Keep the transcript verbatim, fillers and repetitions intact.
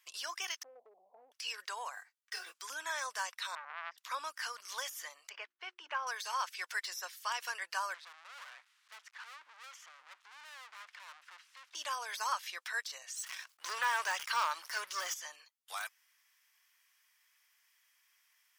you'll get it to your door. Go to Blue Nile dot com, promo code LISTEN to get fifty dollars off your purchase of five hundred dollars or more. That's code LISTEN at Blue Nile dot com for fifty dollars off your purchase. Blue Nile dot com, code LISTEN. What?